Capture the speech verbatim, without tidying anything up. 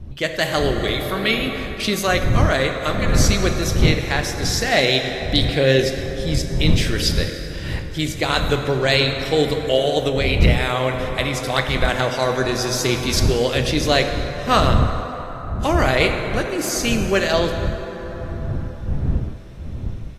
get the hell away from me. She's like, all right, I'm gonna see what this kid has to say because he's interesting. He's got the beret pulled all the way down, and he's talking about how Harvard is his safety school, and she's like, huh, all right, let me see what else.